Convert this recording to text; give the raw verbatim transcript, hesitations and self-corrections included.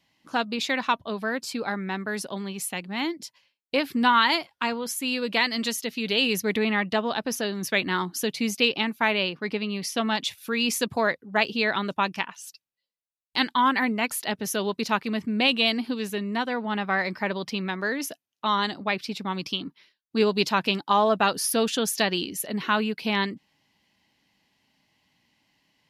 Club, be sure to hop over to our members only segment. If not, I will see you again in just a few days. We're doing our double episodes right now. So Tuesday and Friday, we're giving you so much free support right here on the podcast. And on our next episode, we'll be talking with Megan, who is another one of our incredible team members on Wife Teacher Mommy team. We will be talking all about social studies and how you can